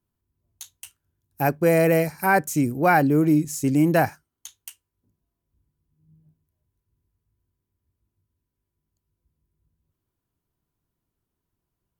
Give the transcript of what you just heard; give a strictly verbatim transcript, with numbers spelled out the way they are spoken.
Àpẹẹrẹ áàtì wà lórí sìlíndà.